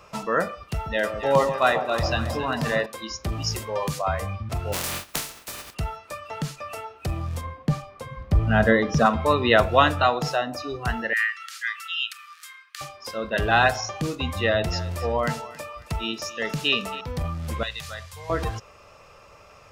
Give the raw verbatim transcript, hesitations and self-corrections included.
number. Therefore, five thousand two hundred is divisible by four. Another example, we have one thousand two hundred thirteen. So the last two digits four is thirteen. Divided by four, that's